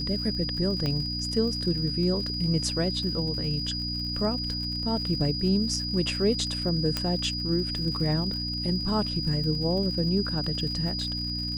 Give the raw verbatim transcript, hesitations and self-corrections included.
decrepit building still stood revealed in its wretched old age, propped partly by beams which reached from the thatched roof to the ground, and partly by the wall of a new cottage attached,